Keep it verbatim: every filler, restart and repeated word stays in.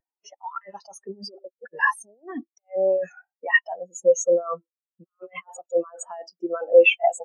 ich auch einfach das Gemüse ruhen lassen, denn ja, dann ist es nicht so eine herzhafte Mahlzeit, die man irgendwie schwer essen